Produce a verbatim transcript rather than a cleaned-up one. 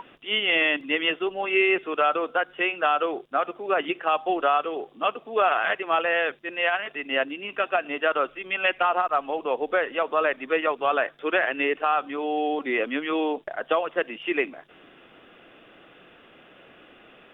ပြီးရင်နေမြေစိုးမိုးရေးဆိုတာတို့တတ်ချင်းတာတို့နောက်တစ်ခုကရိခါပို့တာတို့နောက်တစ်ခုကအဲ့ဒီမှာလဲတင်နေရတဲ့တင်နေရနီးနီးကပ်ကပ်နေကြတော့စီမင်းလဲတားထားတာမဟုတ်တော့ဟိုဘက်ရောက်သွားလိုက်ဒီဘက်ရောက်သွားလိုက်ဆိုတဲ့အနေအထားမျိုးတွေအမျိုးမျိုးအကြောင်းအချက်တွေရှိလိမ့်မယ်